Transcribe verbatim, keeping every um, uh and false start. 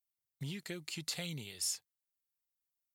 Mucocutaneous.